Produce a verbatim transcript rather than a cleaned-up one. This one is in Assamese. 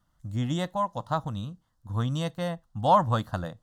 গিৰীয়েকৰ কথা শুনি ঘৈণীয়েকে বৰ ভয় খালে।